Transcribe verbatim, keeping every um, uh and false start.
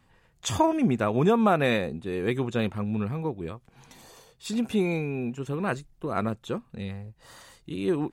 처음입니다. 오 년 만에 이제 외교부장이 방문을 한 거고요. 시진핑 주석은 아직도 안 왔죠. 예. 이게